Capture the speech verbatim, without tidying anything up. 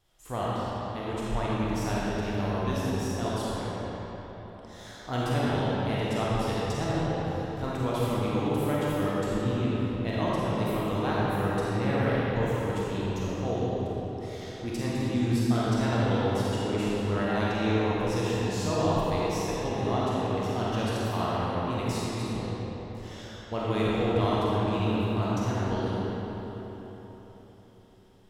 front, at which point we decided to take our business elsewhere. Untenable and its opposite tenable come to us from the old French verb tenir, and ultimately from the Latin verb tenere, both of which mean to hold. We tend to use untenable in situations where an idea or position is so off base that holding on to it is unjustified or inexcusable. One way to hold on to the meaning of untenable